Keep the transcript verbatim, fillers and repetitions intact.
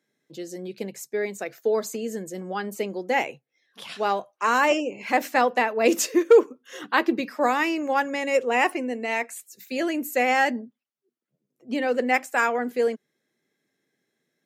and you can experience like four seasons in one single day. Yeah. Well, I have felt that way too. I could be crying one minute, laughing the next, feeling sad, you know, the next hour and feeling